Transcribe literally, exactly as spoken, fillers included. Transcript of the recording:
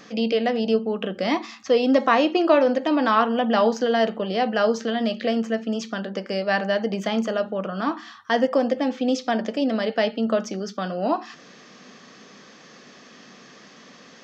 டீட்டெயிலாக வீடியோ போட்டிருக்கேன். ஸோ இந்த பைப்பிங் கார்டு வந்துட்டு நம்ம நார்மலாக ப்ளவுஸ்லலாம் இருக்கும் இல்லையா, ப்ளவுஸ்லலாம் நெக்லைன்ஸ்லாம் ஃபினிஷ் பண்ணுறதுக்கு வேறு ஏதாவது டிசைன்ஸ் எல்லாம் போடுறோன்னா அதுக்கு வந்துட்டு நம்ம ஃபினிஷ் பண்ணுறதுக்கு இந்த மாதிரி பைப்பிங் கார்ட்ஸ் யூஸ் பண்ணுவோம்.